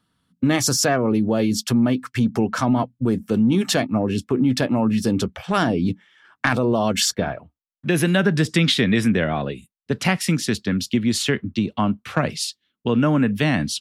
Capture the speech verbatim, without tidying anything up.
necessarily ways to make people come up with the new technologies, put new technologies into play at a large scale. There's another distinction, isn't there, Ali? The taxing systems give you certainty on price. Well, know in advance